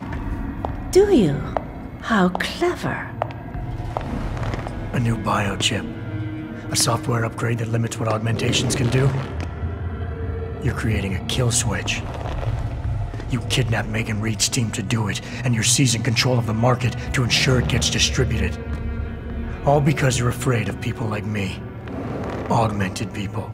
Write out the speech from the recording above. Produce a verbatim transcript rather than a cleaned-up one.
Do you? How clever. A new biochip. A software upgrade that limits what augmentations can do. You're creating a kill switch. You kidnapped Megan Reed's team to do it, and you're seizing control of the market to ensure it gets distributed. All because you're afraid of people like me. Augmented people.